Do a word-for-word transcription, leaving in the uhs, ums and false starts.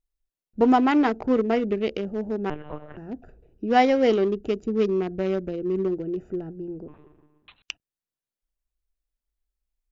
Boma ma Nakuru mayudore e hoho mar Okak ywayo welo nikech winy mabeyo beyo miluongo ni flamingo.